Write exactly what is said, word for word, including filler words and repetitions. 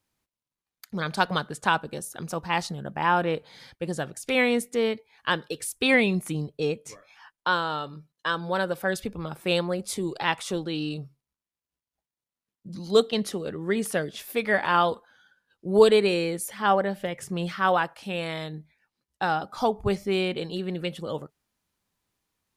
when I'm talking about this topic, is I'm so passionate about it because I've experienced it. I'm experiencing it. Right. Um, I'm one of the first people in my family to actually look into it, research, figure out what it is, how it affects me, how I can uh, cope with it, and even eventually overcome.